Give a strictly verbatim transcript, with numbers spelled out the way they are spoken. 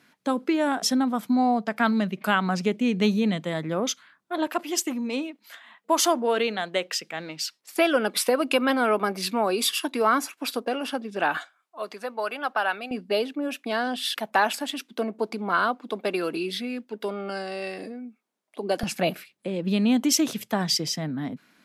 τα οποία σε έναν βαθμό τα κάνουμε δικά μας, γιατί δεν γίνεται αλλιώς, αλλά κάποια στιγμή πόσο μπορεί να αντέξει κανείς. Θέλω να πιστεύω και με έναν ρομαντισμό ίσως ότι ο άνθρωπος στο τέλος αντιδρά. Ότι δεν μπορεί να παραμείνει δέσμιος μιας κατάστασης που τον υποτιμά, που τον περιορίζει, που τον, ε, τον καταστρέφει. Ε, Ευγενία, τι σε έχει φτάσει εσένα?